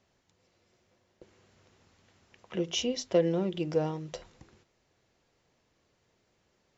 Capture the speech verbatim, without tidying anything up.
включи стальной гигант